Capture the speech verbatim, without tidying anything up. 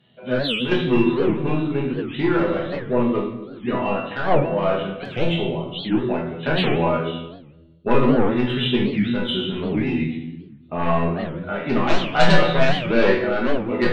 That's, this movie really puts them into the tier of, I think, one of the, you know, on a talent-wise and potential-wise, to your point, potential-wise, one of the more interesting defenses in the league. Um, uh, you know, I, I had a fan today, and I know, again,